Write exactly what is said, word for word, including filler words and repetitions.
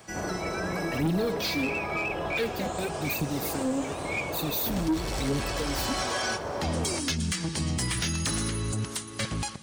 L'inox est capable de se défendre, se souiller et être ainsi.